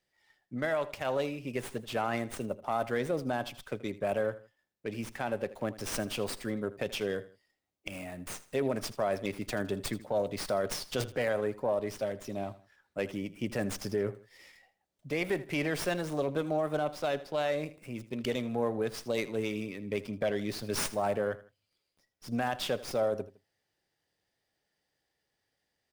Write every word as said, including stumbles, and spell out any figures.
Merrill Kelly, he gets the Giants and the Padres. Those matchups could be better, but he's kind of the quintessential streamer pitcher, and it wouldn't surprise me if he turned in two quality starts, just barely quality starts, you know, like he, he tends to do. David Peterson is a little bit more of an upside play. He's been getting more whiffs lately and making better use of his slider. His matchups are the